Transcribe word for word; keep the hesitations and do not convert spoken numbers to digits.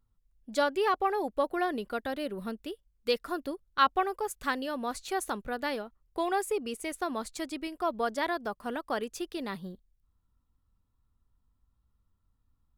ଯଦି ଆପଣ ଉପକୂଳ ନିକଟରେ ରୁହନ୍ତି, ଦେଖନ୍ତୁ ଆପଣଙ୍କ ସ୍ଥାନୀୟ ମତ୍ସ୍ୟ ସମ୍ପ୍ରଦାୟ କୌଣସି ବିଶେଷ ମତ୍ସ୍ୟଜୀବୀଙ୍କ ବଜାର ଦଖଲ କରିଛି କି ନାହିଁ ।